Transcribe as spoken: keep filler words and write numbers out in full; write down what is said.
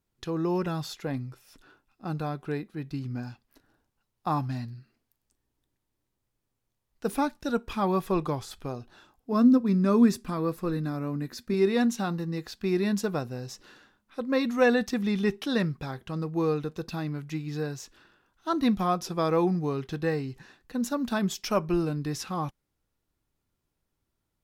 O Lord, our strength and our great Redeemer. Amen. The fact that a powerful gospel, one that we know is powerful in our own experience and in the experience of others, had made relatively little impact on the world at the time of Jesus, and in parts of our own world today, can sometimes trouble and dishearten.